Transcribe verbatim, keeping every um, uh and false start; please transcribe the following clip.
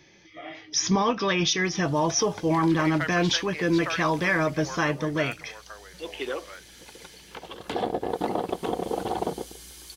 Small glaciers have also formed on a bench within the caldera beside the lake.